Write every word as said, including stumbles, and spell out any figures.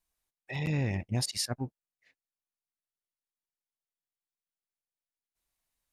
É, e assim, sabe o